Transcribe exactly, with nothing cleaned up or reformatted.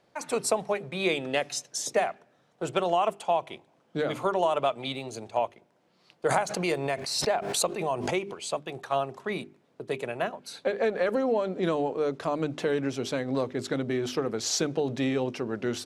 has to at some point be a next step. There's been a lot of talking. Yeah. We've heard a lot about meetings and talking. There has to be a next step, something on paper, something concrete that they can announce. And, and everyone, you know, uh, commentators are saying, look, it's going to be sort of a simple deal to reduce